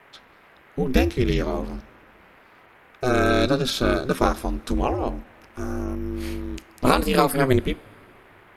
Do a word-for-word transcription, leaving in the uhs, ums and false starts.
Hoe denken jullie hierover? Uh, dat is uh, de vraag van Tomorrow. Um, we gaan het hierover hebben in de piep.